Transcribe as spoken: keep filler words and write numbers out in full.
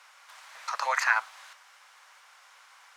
ขอโทษครับ